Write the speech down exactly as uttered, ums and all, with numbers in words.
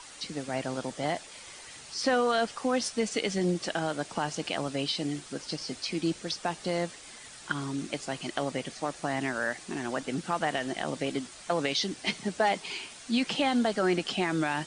to the right a little bit. So of course this isn't uh, the classic elevation with just a two D perspective. Um, it's like an elevated floor plan, or I don't know what they call that, an elevated elevation. But you can, by going to camera,